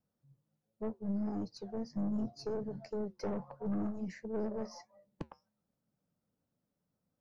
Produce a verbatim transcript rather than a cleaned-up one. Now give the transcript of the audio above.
babona ikibazo nk'iki bakihutira kubimenya ishuri bazi